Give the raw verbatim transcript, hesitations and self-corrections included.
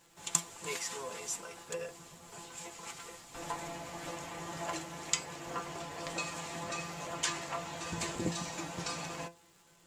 makes noise like that.